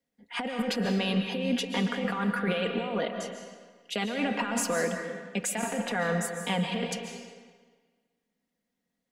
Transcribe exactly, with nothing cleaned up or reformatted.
Head over to the main page and click on Create Wallet. Generate a password, accept the terms, and hit